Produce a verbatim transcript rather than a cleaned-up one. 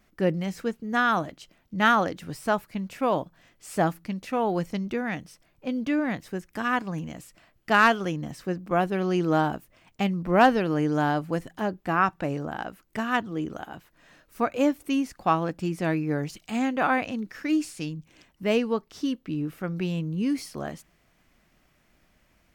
goodness with knowledge, knowledge with self-control, self-control with endurance, endurance with godliness, godliness with brotherly love, and brotherly love with agape love, godly love. For if these qualities are yours and are increasing, they will keep you from being useless